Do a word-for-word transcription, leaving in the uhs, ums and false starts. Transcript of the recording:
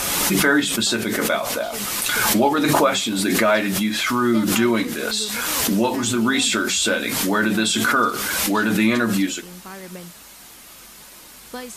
Be very specific about that. What were the questions that guided you through doing this? What was the research setting? Where did this occur? Where did the interviews occur?